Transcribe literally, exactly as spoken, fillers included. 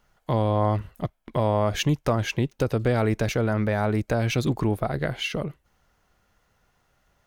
A, a, a snittan snitt, tehát a beállítás ellen beállítás az ugróvágással.